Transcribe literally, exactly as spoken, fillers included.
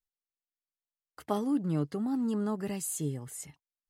К полудню туман немного рассеялся.